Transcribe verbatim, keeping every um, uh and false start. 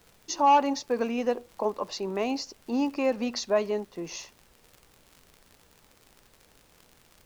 De húshâldingsbegelieder komt op syn minst ien kear wyks by jin thús.